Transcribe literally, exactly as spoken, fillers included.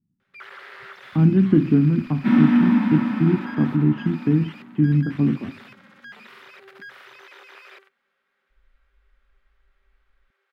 Under the German occupation, its Jewish population perished during the Holocaust.